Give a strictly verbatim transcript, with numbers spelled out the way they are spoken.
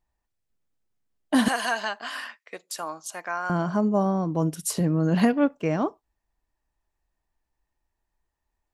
그쵸. 제가 한번 먼저 질문을 해 볼게요.